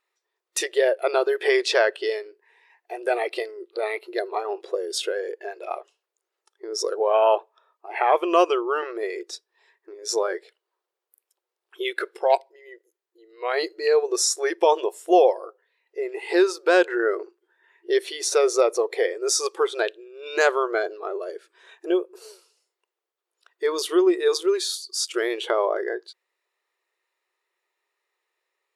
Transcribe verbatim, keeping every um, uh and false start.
to get another paycheck in, and then I can then I can get my own place, right? And uh, he was like, well, I have another roommate, and he's like, you could pro- you, you might be able to sleep on the floor in his bedroom if he says that's okay. And this is a person I'd never met in my life, and it, it was really it was really strange how I. I